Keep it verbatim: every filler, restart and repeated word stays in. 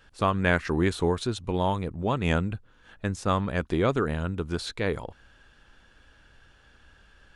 Some natural resources belong at one end and some at the other end of this scale.